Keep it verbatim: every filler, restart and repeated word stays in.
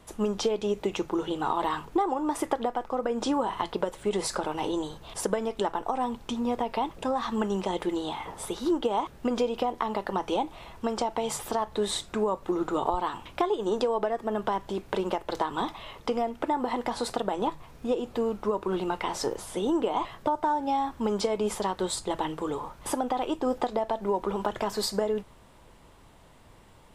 menjadi tujuh puluh lima orang. Namun masih terdapat korban jiwa akibat virus corona ini. Sebanyak delapan orang dinyatakan telah meninggal dunia, sehingga menjadikan angka kematian mencapai seratus dua puluh dua orang. Kali ini Jawa Barat menempati peringkat pertama dengan penambahan kasus terbanyak, yaitu dua puluh lima kasus, sehingga totalnya menjadi seratus delapan puluh. Sementara itu terdapat dua puluh empat kasus baru